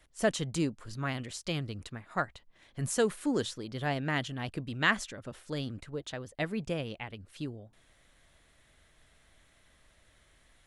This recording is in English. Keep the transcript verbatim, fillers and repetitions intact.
Such a dupe was my understanding to my heart, and so foolishly did I imagine I could be master of a flame to which I was every day adding fuel.